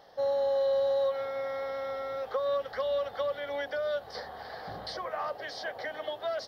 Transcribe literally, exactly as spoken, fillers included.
جول جول جول الوداد تلعب بشكل مباشر.